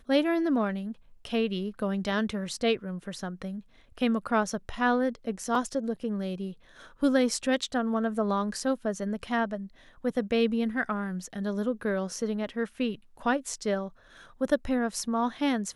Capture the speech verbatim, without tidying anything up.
Later in the morning, Katie, going down to her stateroom for something, came across a pallid, exhausted-looking lady who lay stretched on one of the long sofas in the cabin, with a baby in her arms and a little girl sitting at her feet, quite still, with a pair of small hands